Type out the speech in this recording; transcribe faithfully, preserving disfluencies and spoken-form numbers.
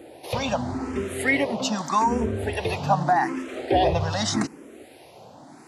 Freedom. Freedom to go, freedom to come back. Okay. And the relationship